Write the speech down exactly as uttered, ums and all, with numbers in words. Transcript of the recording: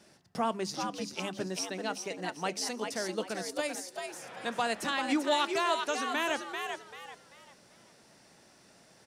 The problem is, is you keep amping this thing up, getting that Mike Singletary look on his face. Then by the time you walk out, doesn't matter.